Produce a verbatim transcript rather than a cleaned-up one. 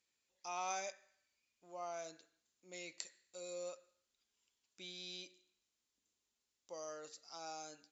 I would make a bee bird and